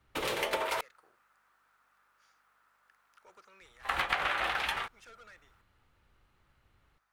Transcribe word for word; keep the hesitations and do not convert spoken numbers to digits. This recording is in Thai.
เกลียดกูกูว่ากูต้องหนีอ่ะมึงช่วยกูหน่อยดิ